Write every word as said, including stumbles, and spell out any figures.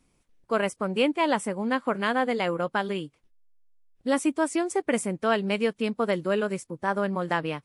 correspondiente a la segunda jornada de la Europa League. La situación se presentó al medio tiempo del duelo disputado en Moldavia,